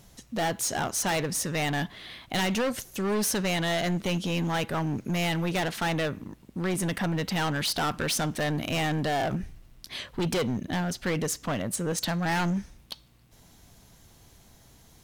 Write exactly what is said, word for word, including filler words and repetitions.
that's outside of Savannah. And I drove through Savannah and thinking like, oh man, we got to find a reason to come into town or stop or something. And uh, we didn't. I was pretty disappointed. So this time around,